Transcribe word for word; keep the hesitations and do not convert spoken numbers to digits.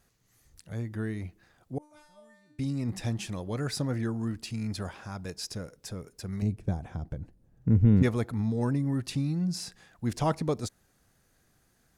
I agree. What, how are you being intentional? What are some of your routines or habits to to to make that happen? Mm-hmm. Do you have like morning routines? We've talked about this